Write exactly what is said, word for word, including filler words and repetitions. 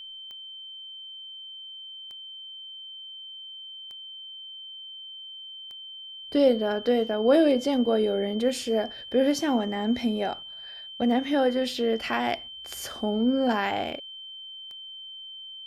对的，对的，我有也见过有人就是，比如说像我男朋友，我男朋友就是他从来